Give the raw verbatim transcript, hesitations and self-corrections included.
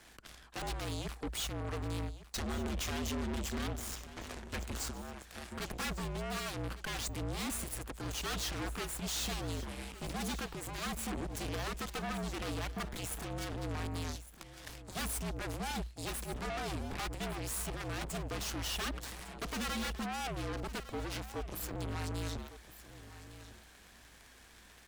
а на их общем уровне. National Change Management Practice. Когда вы меняем их каждый месяц, это получает широкое освещение. И люди, как вы знаете, уделяют этому невероятно пристальное внимание. Если бы вы, если бы мы продвинулись всего на один большой шаг, это, вероятно, не имело бы такого же фокуса внимания.